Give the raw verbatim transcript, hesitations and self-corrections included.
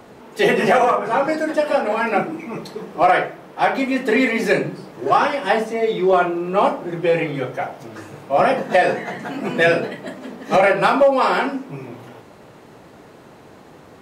Dia jawab, sampai tu cakap no anak. Alright, I'll give you three reasons why I say you are not repairing your car. Alright, tell, tell. Alright, number one,